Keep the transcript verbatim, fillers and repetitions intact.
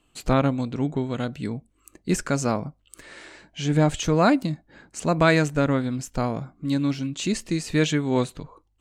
старому другу воробью и сказала: «Живя в чулане, слаба я здоровьем стала, мне нужен чистый и свежий воздух.